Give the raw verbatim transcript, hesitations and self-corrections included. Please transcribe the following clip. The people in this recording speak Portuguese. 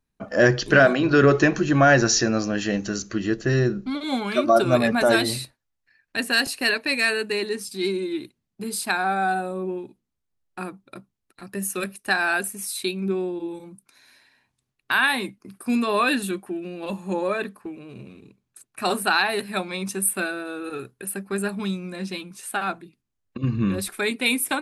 É que pra mim durou tempo demais as cenas nojentas. Podia ter Muito, acabado na mas eu metade. acho, mas eu acho que era a pegada deles de deixar o- a, a, a pessoa que tá assistindo, ai, com nojo, com horror, com causar realmente essa, essa coisa ruim na gente, sabe? Eu Uhum. acho que foi intencional.